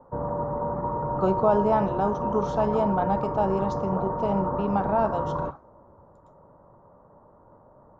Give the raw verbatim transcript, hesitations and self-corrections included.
Goiko aldean lau lursailen banaketa adierazten duten bi marra dauzka.